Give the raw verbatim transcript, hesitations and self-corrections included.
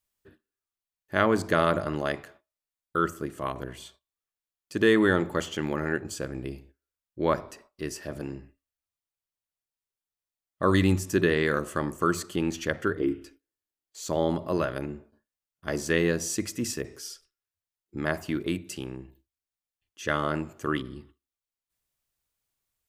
How is God unlike earthly fathers? Today we are on question one hundred seventy. What is heaven? Our readings today are from First Kings chapter eight, Psalm eleven, Isaiah sixty-six, Matthew eighteen, John three.